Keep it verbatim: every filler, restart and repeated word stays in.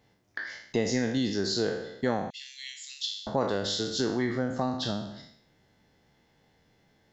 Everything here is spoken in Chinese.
典型的例子是用平微分程或者实质微分方程